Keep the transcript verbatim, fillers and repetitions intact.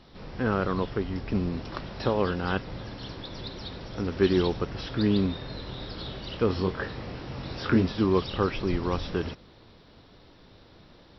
Now, I don't know if you can tell or not on the video, but the screen does look, screens do look partially rusted.